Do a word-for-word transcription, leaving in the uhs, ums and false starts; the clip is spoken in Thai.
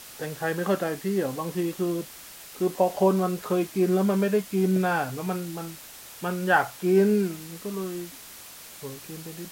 แตงไทยไม่เข้าใจพี่เหรอบางทีคือ คือพอคนมันเคยกินแล้วมันไม่ได้กินน่ะ แล้วมันมันมันอยากกินก็เลยเผลอกินไปนิด